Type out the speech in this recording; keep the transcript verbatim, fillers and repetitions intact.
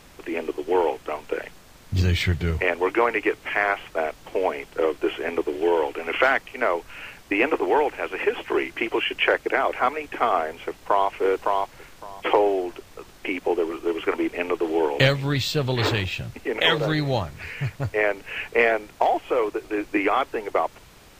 with the end of the world, don't they? Yeah, they sure do. And we're going to get past that point of this end of the world. And in fact, you know, the end of the world has a history. People should check it out. How many times have prophet, prophet, prophet told people there was there was going to be an end of the world? Every civilization. You know, every one. and and also the, the the odd thing about